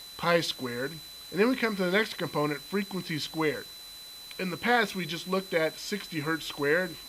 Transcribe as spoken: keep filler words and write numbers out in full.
pi squared. And then we come to the next component, frequency squared. In the past, we just looked at sixty hertz squared,